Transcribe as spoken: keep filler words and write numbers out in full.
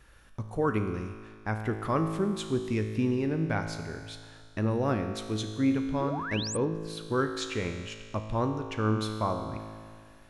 Accordingly, after conference with the Athenian ambassadors, an alliance was agreed upon and oaths were exchanged upon the terms following.